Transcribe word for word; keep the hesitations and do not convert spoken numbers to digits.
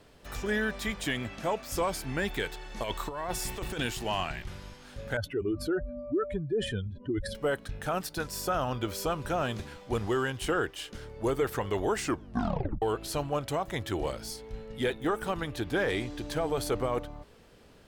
Clear teaching helps us make it across the finish line. Pastor Lutzer, we're conditioned to expect constant sound of some kind when we're in church, whether from the worship or someone talking to us. Yet you're coming today to tell us about